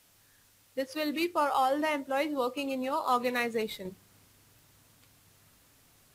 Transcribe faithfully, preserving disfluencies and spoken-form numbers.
This will be for all the employees working in your organization.